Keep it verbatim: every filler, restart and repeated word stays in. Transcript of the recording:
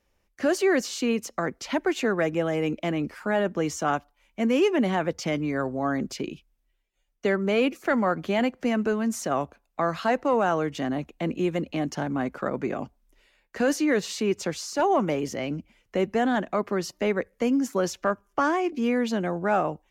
Cozy Earth sheets are temperature regulating and incredibly soft, and they even have a ten-year warranty. They're made from organic bamboo and silk, are hypoallergenic, and even antimicrobial. Cozy Earth sheets are so amazing, they've been on Oprah's favorite things list for five years in a row,